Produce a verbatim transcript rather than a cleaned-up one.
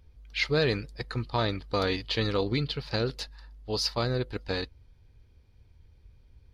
Schwerin, accompanied by General Winterfeldt, was finally prepared.